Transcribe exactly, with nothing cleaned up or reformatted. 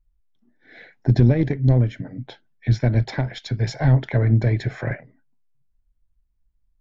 The delayed acknowledgement is then attached to this outgoing data frame.